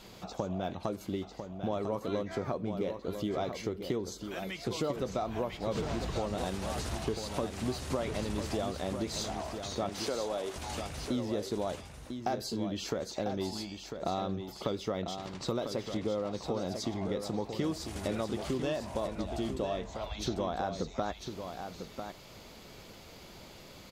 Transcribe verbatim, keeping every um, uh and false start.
Point man, hopefully my rocket launcher helped me get a few extra kills. So straight off the bat, I'm rushing over to this corner and just hopefully spraying enemies down, and this gun straight away, easy as you like, absolutely shreds enemies um, close range. So let's actually go around the corner and see if we can get some more kills. Another kill there, but we do die to guy at the back.